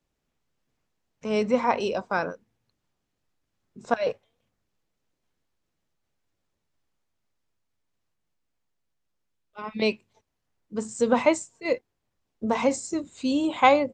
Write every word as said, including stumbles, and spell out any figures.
هي دي حقيقة فعلا. ف فاهمك. بس بحس بحس في حاجة